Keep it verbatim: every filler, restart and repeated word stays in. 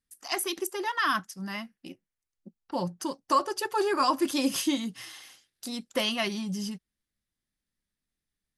É sempre estelionato, né? E, pô, to- todo tipo de golpe que, que, que tem aí